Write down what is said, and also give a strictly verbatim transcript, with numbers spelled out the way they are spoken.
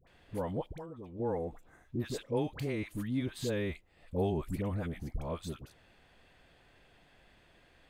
from what part of the world is it okay for you to say, oh, if you don't have anything positive?